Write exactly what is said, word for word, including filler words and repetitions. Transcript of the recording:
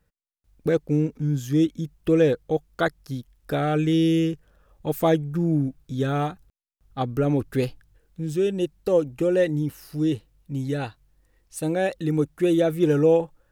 Gbɛ́kun nzue itɔ́lɛ́ ɔ́ kaki kálé ɔ́ fá jû yá abla mɔ́cwɛ́. Nzue netɔ jɔ́lɛ nifue niya. Sangɛ le mɔ́cwɛ́ yávílɛ lɔ́